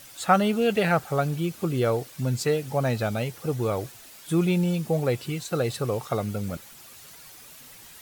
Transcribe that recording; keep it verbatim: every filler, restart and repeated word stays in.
सानैबो देहा फालांगि खुलियाव मोनसे गनायजानाय फोरबोआव जुलिनि गंग्लायथि सोलाय-सोल' खालामदोंमोन।